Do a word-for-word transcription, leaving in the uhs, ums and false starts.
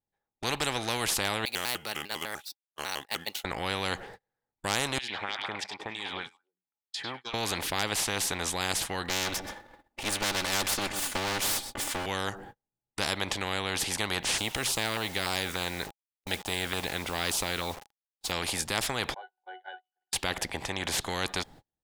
A little bit of a lower salary guy, but another um, Edmonton Oiler. Ryan Nugent-Hopkins continues with two goals and five assists in his last four games. He's been an absolute force for the Edmonton Oilers. He's going to be a cheaper salary guy than McDavid and Draisaitl. So he's definitely a player I expect to continue to score at this